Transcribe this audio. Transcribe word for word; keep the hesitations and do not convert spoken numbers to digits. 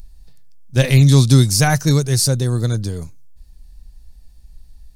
The angels do exactly what they said they were going to do.